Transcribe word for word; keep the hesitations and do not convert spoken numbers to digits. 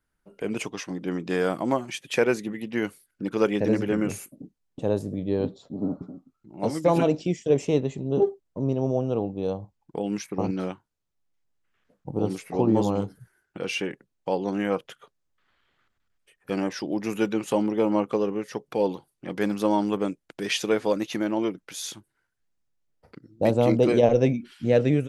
Benim de çok hoşuma gidiyor midye ya. Ama işte çerez gibi gidiyor. Ne kadar yediğini Çerez gibi gidiyor. bilemiyorsun. Çerez gibi gidiyor, evet. Ama Eskiden güzel onlar iki üç lira bir şeydi. Şimdi minimum on lira oldu ya. olmuştur on Pant. lira. O biraz Olmuştur koyuyor olmaz mı? maalesef. Her şey pahalanıyor artık. Yani şu ucuz dediğim hamburger markaları böyle çok pahalı. Ya benim zamanımda ben beş liraya falan iki menü alıyorduk biz. Ben Big zaman King be- ve yerde yerde yüz